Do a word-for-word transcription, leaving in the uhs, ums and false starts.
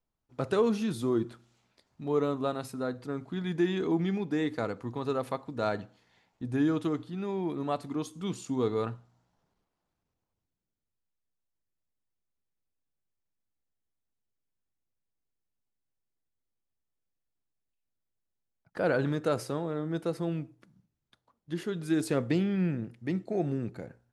até os dezoito, morando lá na cidade tranquilo, e daí eu me mudei, cara, por conta da faculdade. E daí eu tô aqui no, no Mato Grosso do Sul agora. Cara, a alimentação é uma alimentação, deixa eu dizer assim, ó, bem, bem comum, cara.